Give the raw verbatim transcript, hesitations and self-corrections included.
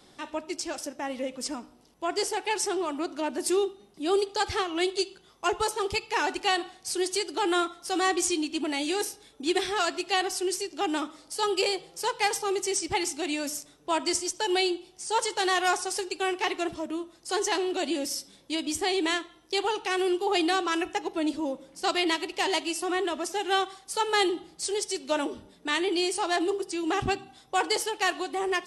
प्रत्यक्ष असर पारिरहेको छ। प्रदेश सरकारसँग अनुरोध गर्दछु यौनिक तथा लैङ्गिक अल्पसंख्यकका अधिकार सुनिश्चित गर्न समावेशी नीति बनाइयोस्। विवाह अधिकार सुनिश्चित गर्न संघीय सरकार समक्ष सिफारिस गरियोस्। प्रदेश स्तरमै सचेतना र सशक्तिकरण कार्यक्रमहरू सञ्चालन गरियोस्। यो विषयमा केवल कानुनको होइन मानवताको पनि हो। सबै नागरिकका लागि समान अवसर र सम्मान सुनिश्चित गरौँ। माननीय सभामुखज्यू मार्फत प्रदेश सरकारको ध्यान